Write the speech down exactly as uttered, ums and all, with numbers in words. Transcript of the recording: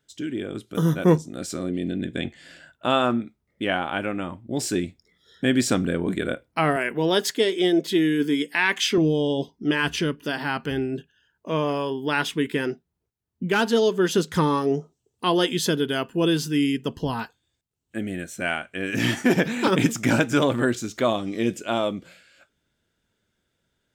studios, but that doesn't necessarily mean anything. Um, yeah, I don't know. We'll see. Maybe someday we'll get it. All right. Well, let's get into the actual matchup that happened uh, last weekend. Godzilla versus Kong. I'll let you set it up. What is the, the plot? I mean, it's that. It, it's Godzilla versus Kong. It's um,